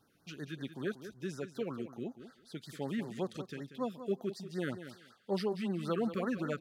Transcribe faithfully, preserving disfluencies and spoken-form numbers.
et de découverte des acteurs locaux, ceux qui font vivre votre territoire au quotidien. Aujourd'hui, nous allons parler de la